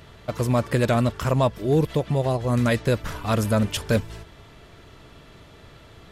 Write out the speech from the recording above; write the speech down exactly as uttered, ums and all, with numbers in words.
Кызматкерлер аны кармап оор токмок алганын айтып арызданып чыкты.